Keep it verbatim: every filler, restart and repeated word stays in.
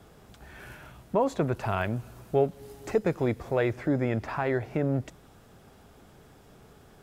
Most of the time, we'll typically play through the entire hymn